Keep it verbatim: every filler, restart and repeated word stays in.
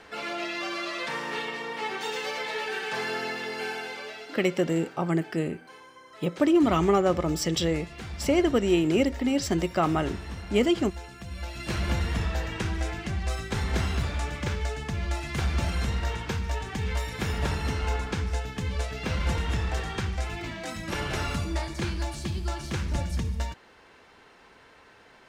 கிடைத்தது அவனுக்கு. எப்படியும் ராமநாதபுரம் சென்று சேதுபதியை நேருக்கு நேர் சந்திக்காமல் எதையும்